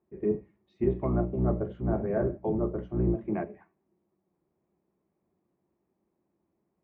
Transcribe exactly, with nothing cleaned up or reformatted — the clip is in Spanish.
Dice, si es con una, una persona real o una persona imaginaria.